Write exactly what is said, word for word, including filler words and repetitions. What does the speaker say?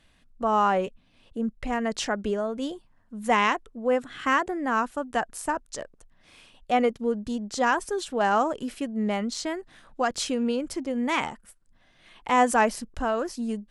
by impenetrability that we've had enough of that subject. And it would be just as well if you'd mention what you mean to do next, as I suppose you